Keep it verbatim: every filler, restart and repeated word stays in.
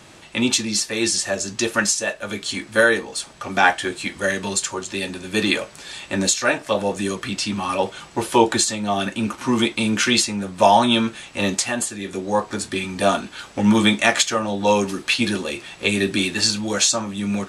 And each of these phases has a different set of acute variables. We'll come back to acute variables towards the end of the video. In the strength level of the O P T model, we're focusing on improving, increasing the volume and intensity of the work that's being done. We're moving external load repeatedly, A to B. This is where some of you more